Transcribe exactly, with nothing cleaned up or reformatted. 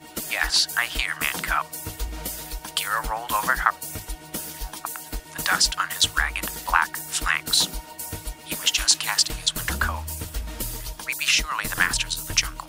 Yes, I hear, Man Cub. Kira rolled over her, the dust on his ragged black flanks. He was just casting his winter coat. We'd be surely the masters of the jungle.